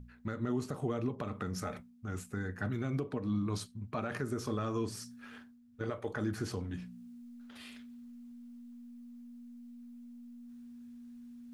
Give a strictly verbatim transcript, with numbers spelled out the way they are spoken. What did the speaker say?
Me, me gusta jugarlo para pensar, este, caminando por los parajes desolados del apocalipsis zombie.